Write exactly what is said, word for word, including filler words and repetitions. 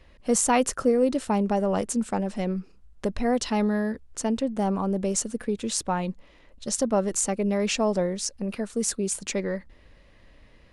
his sights clearly defined by the lights in front of him. The paratimer centered them on the base of the creature's spine, just above its secondary shoulders, and carefully squeezed the trigger.